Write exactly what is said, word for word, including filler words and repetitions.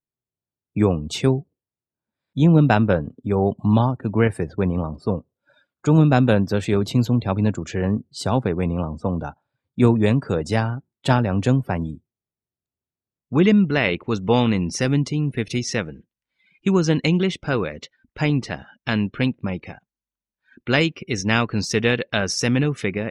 咏秋，英文版本由 Mark Griffith 为您朗诵，中文版本则是由轻松调频的主持人小斐为您朗诵的，由袁可嘉、查良铮翻译。William Blake was born in seventeen fifty-seven. He was an English poet, painter, and printmaker. Blake is now considered a seminal figure